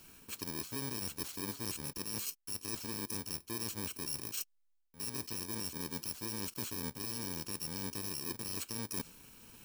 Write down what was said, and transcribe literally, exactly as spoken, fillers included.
estableciendo las distancias entre los interruptores musculares, dado que algunas medicaciones que se emplean en el tratamiento de la lepra es